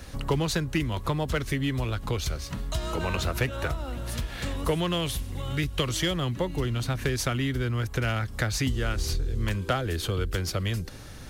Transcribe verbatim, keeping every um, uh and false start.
¿Cómo sentimos? ¿Cómo percibimos las cosas? ¿Cómo nos afecta? ¿Cómo nos distorsiona un poco y nos hace salir de nuestras casillas mentales o de pensamiento?